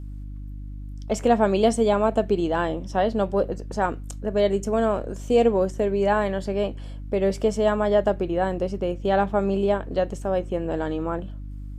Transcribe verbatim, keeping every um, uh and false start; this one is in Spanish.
Es que la familia se llama Tapiridae, ¿sabes? No puede, o sea, te podrías dicho, bueno, ciervo, cervidae, no sé qué, pero es que se llama ya Tapiridae. Entonces si te decía la familia, ya te estaba diciendo el animal.